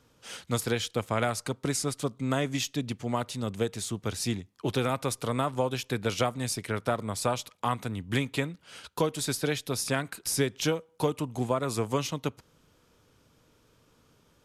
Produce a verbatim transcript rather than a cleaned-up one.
На срещата в Аляска присъстват най-висшите дипломати на двете суперсили. От едната страна водещ е държавният секретар на САЩ Антони Блинкен, който се среща с Янг Се Ча, който отговаря за външната